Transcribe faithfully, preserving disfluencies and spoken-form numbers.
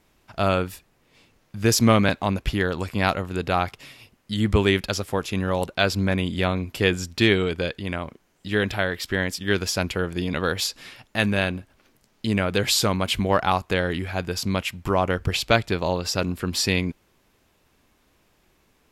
of this moment on the pier looking out over the dock. You believed as a fourteen-year-old, as many young kids do, that, you know, your entire experience, you're the center of the universe. And then, you know, there's so much more out there. You had this much broader perspective all of a sudden from seeing